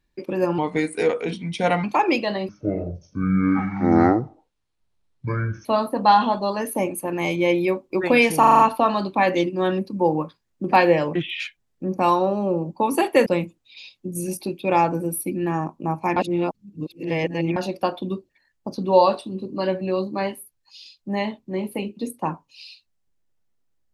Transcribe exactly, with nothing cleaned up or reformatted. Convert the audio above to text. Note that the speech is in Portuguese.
Por exemplo, uma vez eu- a gente era muito amiga na infância barra adolescência, né? E aí eu, eu Sim, conheço sim. a fama do pai dele, não é muito boa, do pai dela. Ixi. Então, com certeza, questões desestruturadas assim na, na família, é, da gente acha que tá tudo, tá tudo ótimo, tudo maravilhoso, mas, né, nem sempre está.